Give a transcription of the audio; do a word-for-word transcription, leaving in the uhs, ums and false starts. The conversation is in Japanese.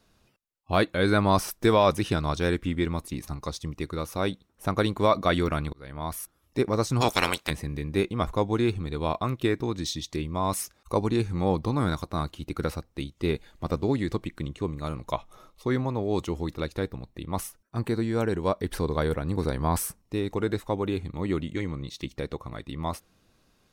はい、ありがとうございます。では、ぜひあの、アジャイル ピービーエル 祭り参加してみてください。参加リンクは概要欄にございます。で、私の方からも一点宣伝で、今、深掘り エフエム ではアンケートを実施しています。深掘り エフエム をどのような方が聞いてくださっていて、またどういうトピックに興味があるのか、そういうものを情報いただきたいと思っています。アンケート ユーアールエル はエピソード概要欄にございます。で、これで深掘り エフエム をより良いものにしていきたいと考えています。